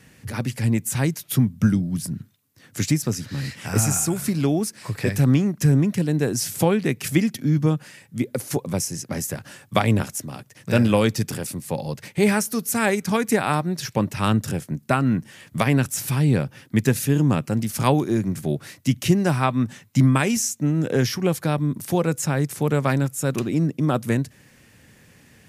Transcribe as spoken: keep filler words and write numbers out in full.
habe ich keine Zeit zum Bluesen. Verstehst du, was ich meine? Ah, es ist so viel los. Okay. Der Termin, Terminkalender ist voll, der quillt über. Wie, was ist, weißt du, Weihnachtsmarkt. Dann ja. Leute treffen vor Ort. Hey, hast du Zeit? Heute Abend spontan treffen. Dann Weihnachtsfeier mit der Firma. Dann die Frau irgendwo. Die Kinder haben die meisten äh, Schulaufgaben vor der Zeit, vor der Weihnachtszeit oder in, im Advent.